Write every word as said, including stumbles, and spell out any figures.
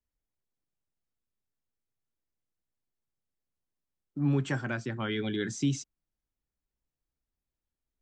Muchas gracias, Fabián Oliver. Sí,